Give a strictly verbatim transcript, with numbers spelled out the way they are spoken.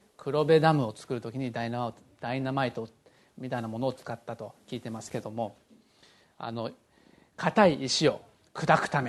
黒部ダムを作るときにダイナ、ダイナマイトみたいなものを使ったと聞いてますけども、あの硬い石を砕くため